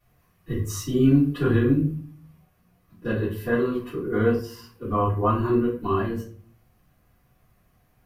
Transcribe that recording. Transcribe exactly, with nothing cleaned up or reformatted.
It seemed to him that it fell to earth about one hundred miles